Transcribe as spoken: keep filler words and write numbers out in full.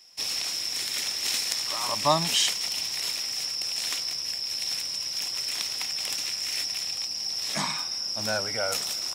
Grab a bunch. And there we go.